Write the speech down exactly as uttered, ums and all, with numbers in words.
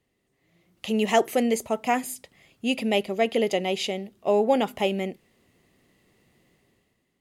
Can you help fund this podcast? You can make a regular donation or a one-off payment